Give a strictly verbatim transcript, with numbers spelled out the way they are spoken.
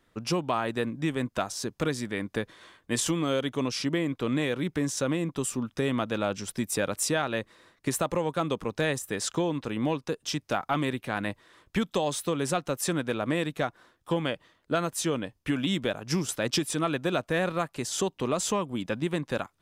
Joe Biden diventasse presidente. Nessun riconoscimento né ripensamento sul tema della giustizia razziale, che sta provocando proteste e scontri in molte città americane. Piuttosto l'esaltazione dell'America come la nazione più libera, giusta, eccezionale della terra che sotto la sua guida diventerà